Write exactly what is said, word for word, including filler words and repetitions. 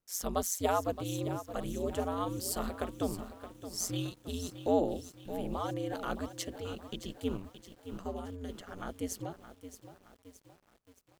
समस्यावतीं परियोजनां सहकर्तुं C E ओ विमानेन आगच्छति इति किं भवान् न जानाति स्म?